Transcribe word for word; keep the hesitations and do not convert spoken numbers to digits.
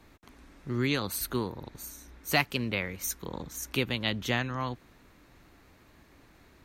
real schools, secondary schools, giving a general